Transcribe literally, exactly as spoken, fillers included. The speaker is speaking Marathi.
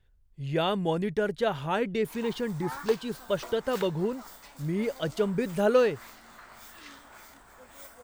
या मॉनिटरच्या हाय डेफिनिशन डिस्प्लेची स्पष्टता बघून मी अचंबित झालोय.